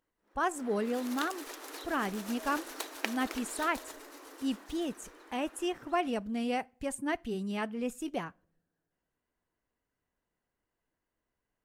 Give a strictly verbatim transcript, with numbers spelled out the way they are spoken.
позволил нам, праведникам, написать и петь эти хвалебные песнопения для себя.